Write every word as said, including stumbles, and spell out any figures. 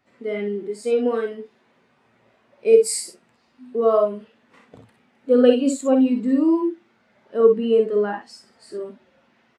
Then the same one, it's, well, the latest one you do, it'll be in the last. So